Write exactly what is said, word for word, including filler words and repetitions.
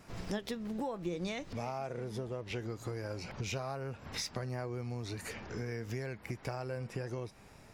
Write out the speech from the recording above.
Znaczy w głowie, nie? Bardzo dobrze go kojarzę. Żal, wspaniały muzyk, wielki talent, ja go